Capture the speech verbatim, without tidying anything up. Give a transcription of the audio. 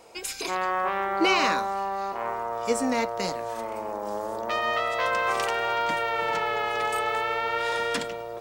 Now, isn't that better?